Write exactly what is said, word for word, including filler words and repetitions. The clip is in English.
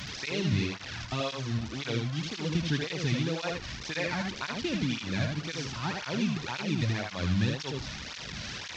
understanding of, you know, you can look at your day and say, you know what, today I, I can't be eating that because I, I need I need to have my mental